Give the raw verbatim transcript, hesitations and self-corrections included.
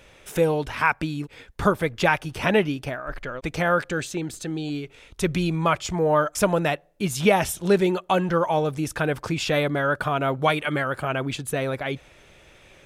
filled, happy, perfect Jackie Kennedy character. The character seems to me to be much more someone that is, yes, living under all of these kind of cliche Americana, white Americana, we should say. Like I,